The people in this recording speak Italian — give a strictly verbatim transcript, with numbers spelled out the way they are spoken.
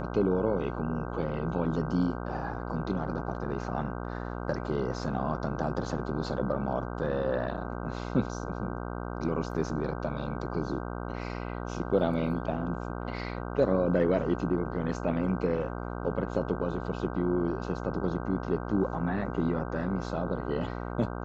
parte loro e comunque voglia di eh, continuare da parte dei fan, perché se no tante altre serie tv sarebbero morte loro stesse direttamente, così sicuramente, anzi. Però dai, guarda, io ti dico che onestamente ho apprezzato quasi, forse più, sei stato quasi più utile tu a me che io a te, mi sa, perché